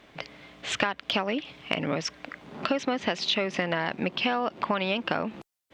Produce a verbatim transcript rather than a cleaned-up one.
Scott Kelly, and Roscosmos has chosen uh, Mikhail Kornienko.